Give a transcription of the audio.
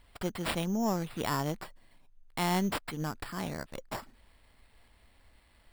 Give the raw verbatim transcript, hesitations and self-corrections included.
did to say more, he added, and do not tire of it.